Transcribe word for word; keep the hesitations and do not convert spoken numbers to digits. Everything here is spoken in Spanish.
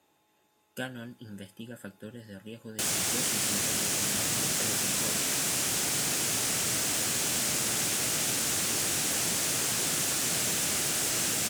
Cannon investiga factores de riesgo de psicosis internacionales para los jóvenes.